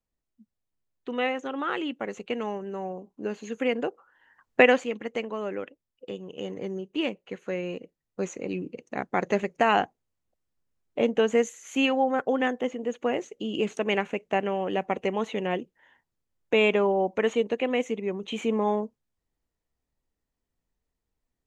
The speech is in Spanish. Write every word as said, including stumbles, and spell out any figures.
Tú me ves normal y parece que no no no estoy sufriendo, pero siempre tengo dolor en en en mi pie, que fue, pues, el la parte afectada. Entonces, sí hubo una un antes y un después, y eso también afecta, ¿no?, la parte emocional, pero pero siento que me sirvió muchísimo.